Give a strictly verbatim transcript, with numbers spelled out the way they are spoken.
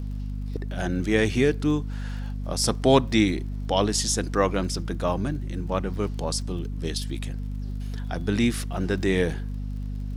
and we are here to uh, support the policies and programs of the government in whatever possible ways we can. I believe under their